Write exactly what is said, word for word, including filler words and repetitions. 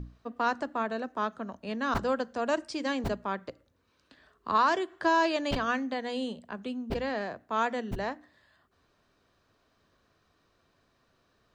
இப்போ பார்த்த பாடலை பார்க்கணும். ஏன்னா அதோட தொடர்ச்சி தான் இந்த பாட்டு. ஆறுக்கா என்னை ஆண்டனை அப்படிங்கிற பாடலில்